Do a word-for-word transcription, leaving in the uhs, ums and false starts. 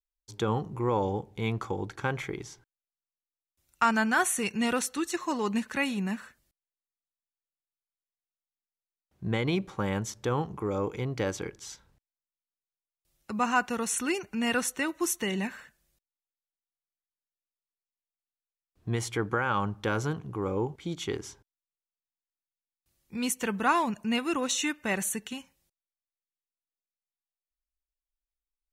don't grow in cold countries. Ананаси не ростуть у холодних країнах. Many plants don't grow in deserts. Багато рослин не росте у пустелях. Mister Brown doesn't grow peaches. Містер Браун не вирощує персики.